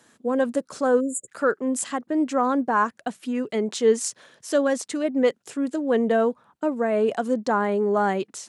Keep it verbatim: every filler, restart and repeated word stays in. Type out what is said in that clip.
One of the closed curtains had been drawn back a few inches so as to admit through the window a ray of the dying light.